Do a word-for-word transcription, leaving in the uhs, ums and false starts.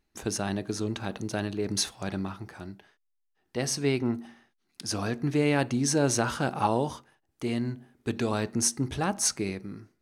für seine Gesundheit und seine Lebensfreude machen kann. Deswegen sollten wir ja dieser Sache auch den bedeutendsten Platz geben.